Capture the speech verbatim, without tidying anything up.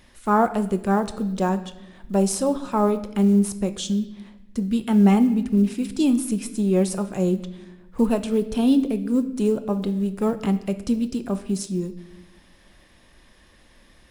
far as the guard could judge by so hurried an inspection, to be a man between fifty and sixty years of age, who had retained a good deal of the vigor and activity of his youth.